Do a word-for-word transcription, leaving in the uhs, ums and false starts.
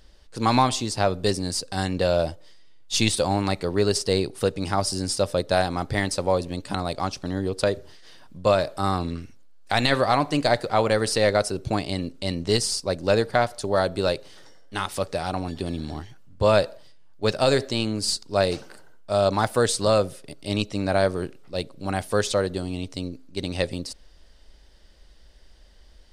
because my mom, she used to have a business, and uh, she used to own like a real estate, flipping houses and stuff like that. And my parents have always been kind of like entrepreneurial type. But um, I never, I don't think I, could, I would ever say I got to the point in, in this like leathercraft to where I'd be like, nah, fuck that, I don't want to do it anymore. But with other things, like uh, my first love, anything that I ever, like when I first started doing anything, getting heavy into